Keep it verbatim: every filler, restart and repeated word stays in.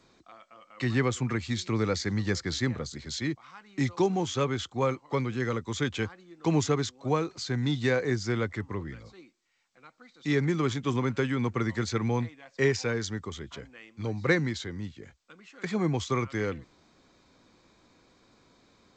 Que llevas un registro de las semillas que siembras. Dije, sí. ¿Y cómo sabes cuál, cuando llega la cosecha, cómo sabes cuál semilla es de la que provino? Y en mil novecientos noventa y uno prediqué el sermón, esa es mi cosecha. Nombré mi semilla. Déjame mostrarte algo.